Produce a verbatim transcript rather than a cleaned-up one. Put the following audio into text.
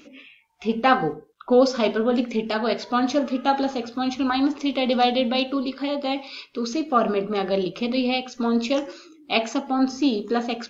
Theta को cos hyperbolic theta को exponential theta plus exponential minus theta divided by two लिखा जाता है। तो उसी फॉर्मेट में अगर लिखे तो यह exponential x upon C plus x